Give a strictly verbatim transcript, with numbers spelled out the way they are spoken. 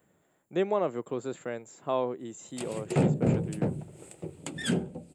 Name one of your closest friends. How is he or she special to you?